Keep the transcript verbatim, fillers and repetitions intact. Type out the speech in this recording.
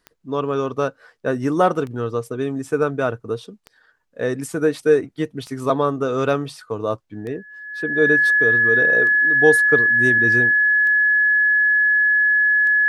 Normal orada yani yıllardır biniyoruz aslında. Benim liseden bir arkadaşım. E, lisede işte gitmiştik zamanında öğrenmiştik orada at binmeyi. Şimdi öyle çıkıyoruz böyle e, bozkır diyebileceğim